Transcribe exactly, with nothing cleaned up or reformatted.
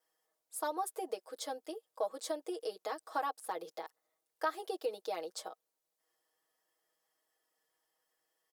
ସମସ୍ତେ ଦେଖୁଛନ୍ତି କହୁଛନ୍ତି ଏଇଟା ଖରାପ ଶାଢ଼ୀଟା, କାହିଁକି କିଣିକି ଆଣିଛ?